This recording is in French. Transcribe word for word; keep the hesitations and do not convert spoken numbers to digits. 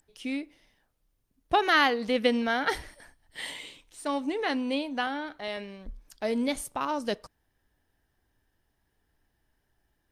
vécu pas mal d'événements qui sont venus m'amener dans euh, un espace de